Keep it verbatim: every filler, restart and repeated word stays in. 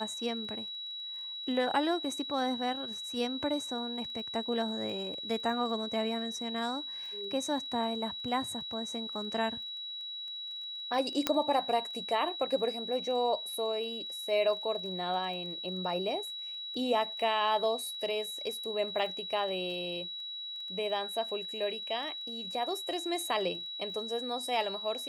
siempre. Lo, algo que sí podés ver siempre son espectáculos de, de tango, como te había mencionado, que eso hasta en las plazas podés encontrar. Ay, y como para practicar, porque por ejemplo yo soy cero coordinada en, en bailes y acá dos, tres estuve en práctica de, de danza folclórica y ya dos, tres me sale. Entonces no sé, a lo mejor sí